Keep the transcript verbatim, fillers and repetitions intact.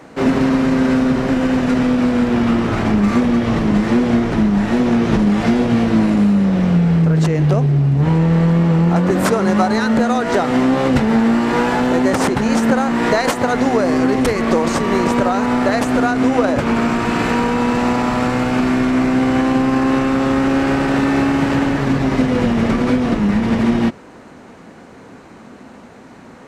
trecento, attenzione, variante Roggia, ed è sinistra, destra due, ripeto, sinistra, destra due.